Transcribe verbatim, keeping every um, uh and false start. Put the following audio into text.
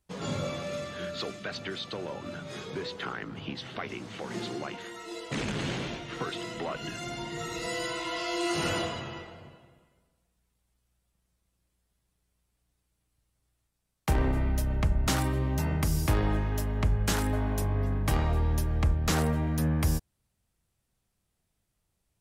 Sylvester Stallone. This time, he's fighting for his life. First Blood.